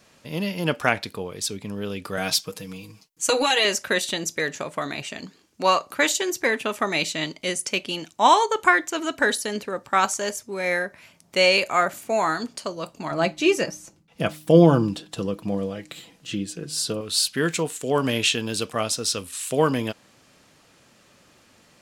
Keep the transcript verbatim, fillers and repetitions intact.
in a, in a practical way so we can really grasp what they mean. So what is Christian spiritual formation? Well, Christian spiritual formation is taking all the parts of the person through a process where they are formed to look more like Jesus. Yeah, formed to look more like Jesus. So spiritual formation is a process of forming